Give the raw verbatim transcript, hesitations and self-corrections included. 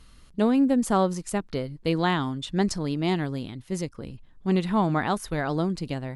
Knowing themselves accepted, they lounge, mentally, mannerly, and physically, when at home or elsewhere alone together,